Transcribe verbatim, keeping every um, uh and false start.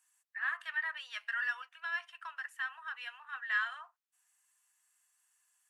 Ah, qué maravilla, pero la última vez que conversamos habíamos hablado